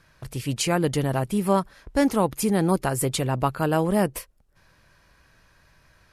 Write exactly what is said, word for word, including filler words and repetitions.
artificială generativă pentru a obține nota zece la bacalaureat.